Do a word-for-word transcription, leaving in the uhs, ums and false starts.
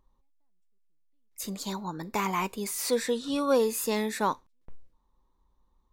今天我们带来第四十一位先生。